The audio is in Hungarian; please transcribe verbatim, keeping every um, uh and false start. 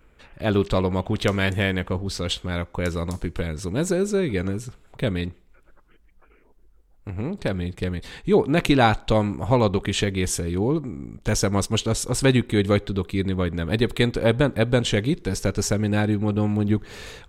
elutalom a kutyamenhelynek a huszast, mert akkor ez a napi penzum. Ez, ez igen, ez kemény. Uh-huh, kemény, kemény. Jó, neki láttam, haladok is egészen jól. Teszem azt, most azt, azt vegyük ki, hogy vagy tudok írni, vagy nem. Egyébként ebben, ebben segítesz? Tehát a szemináriumodon mondjuk